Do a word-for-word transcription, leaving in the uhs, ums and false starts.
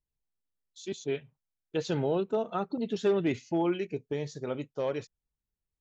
Sì, sì, piace molto. Ah, quindi tu sei uno dei folli che pensa che la vittoria